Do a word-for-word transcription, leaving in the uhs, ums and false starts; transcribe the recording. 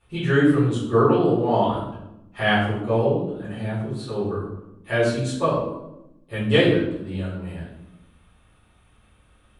He drew from his girdle a wand, half of gold and half of silver, as he spoke, and gave it to the young man.